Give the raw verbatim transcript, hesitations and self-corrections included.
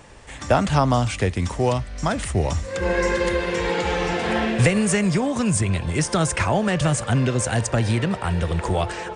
Bernd Hammer stellt den Chor mal vor. Wenn Senioren singen, ist das kaum etwas anderes als bei jedem anderen Chor.